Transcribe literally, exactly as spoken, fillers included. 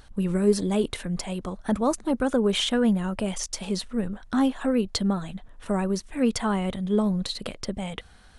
We rose late from table, and whilst my brother was showing our guest to his room, I hurried to mine, for I was very tired and longed to get to bed.